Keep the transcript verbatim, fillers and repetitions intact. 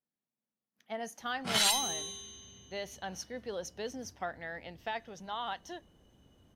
And as time went on, this unscrupulous business partner, in fact, was not